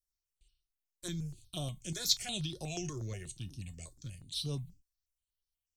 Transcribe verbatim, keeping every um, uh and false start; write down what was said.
And, uh, and that's kind of the older way of thinking about things. So